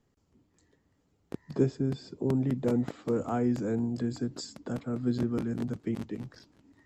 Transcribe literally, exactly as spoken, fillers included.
This is only done for eyes and digits that are visible in the paintings.